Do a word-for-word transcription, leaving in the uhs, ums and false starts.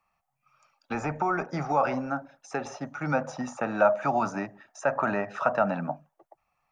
Les épaules ivoirines, celle-ci plus maties, celle-là plus rosée, s'accolaient fraternellement.